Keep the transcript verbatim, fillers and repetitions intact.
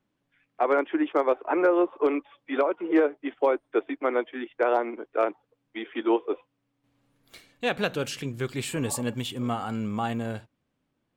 aber natürlich mal was anderes. Und die Leute hier, die freut, das sieht man natürlich daran, da, wie viel los ist. Ja, Plattdeutsch klingt wirklich schön. Es erinnert mich immer an meine